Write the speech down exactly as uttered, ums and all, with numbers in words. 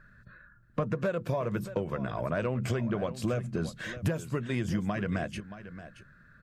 But the better part of it's over now, and I don't cling to what's left as desperately as you might imagine.